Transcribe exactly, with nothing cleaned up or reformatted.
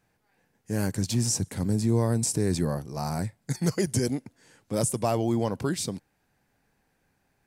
Yeah, because Jesus said, come as you are and stay as you are. Lie. No, he didn't. But that's the Bible we want to preach some.